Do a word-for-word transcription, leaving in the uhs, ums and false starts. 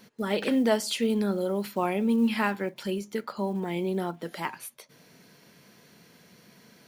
Light industry and a little farming have replaced the coal mining of the past.